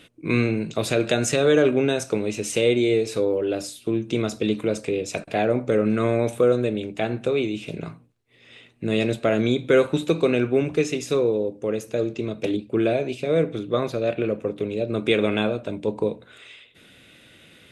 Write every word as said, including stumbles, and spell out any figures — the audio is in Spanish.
Mm, o sea, alcancé a ver algunas, como dice, series o las últimas películas que sacaron, pero no fueron de mi encanto y dije, no, no, ya no es para mí. Pero justo con el boom que se hizo por esta última película, dije, a ver, pues vamos a darle la oportunidad, no pierdo nada, tampoco